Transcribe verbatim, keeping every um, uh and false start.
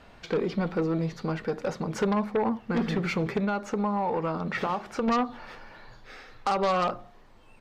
Stelle ich mir persönlich zum Beispiel jetzt erstmal ein Zimmer vor, ne, mhm. typisch ein Kinderzimmer oder ein Schlafzimmer. Aber